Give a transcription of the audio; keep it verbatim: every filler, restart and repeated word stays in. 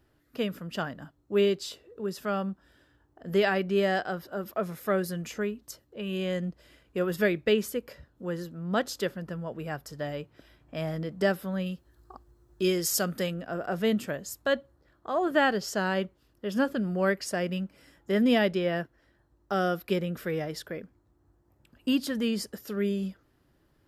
came from China, which was from the idea of, of, of a frozen treat. And you know, it was very basic, was much different than what we have today. And it definitely is something of, of interest. But all of that aside, there's nothing more exciting than the idea of getting free ice cream. Each of these three